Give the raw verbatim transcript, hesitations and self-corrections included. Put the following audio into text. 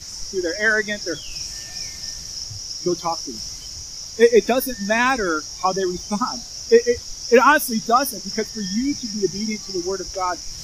they're arrogant, they're... Go talk to them. It, it doesn't matter how they respond. It, it, it honestly doesn't, because for you to be obedient to the Word of God,